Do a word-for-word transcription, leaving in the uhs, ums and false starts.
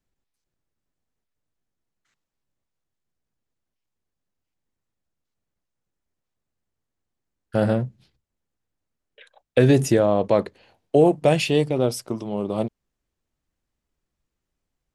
Hı hı. Evet ya bak, o ben şeye kadar sıkıldım orada. Hani